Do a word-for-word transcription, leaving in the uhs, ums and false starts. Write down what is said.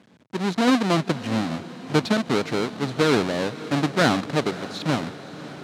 It was now the month of June. The temperature was very low, and the ground covered with snow.